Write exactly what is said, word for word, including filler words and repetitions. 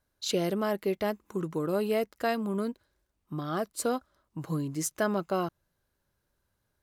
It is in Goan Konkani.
शॅर मार्केटांत बुडबुडो येत काय म्हुणून मातसो भंय दिसता म्हाका.